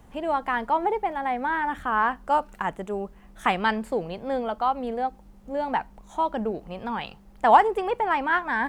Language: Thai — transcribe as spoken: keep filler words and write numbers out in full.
ให้ดูอาการก็ไม่ได้เป็นอะไรมากนะคะก็อาจจะดูไขมันสูงนิดนึงแล้วก็มีเรื่องเรื่องแบบข้อกระดูกนิดหน่อยแต่ว่าจริงๆไม่เป็นไรมากนะ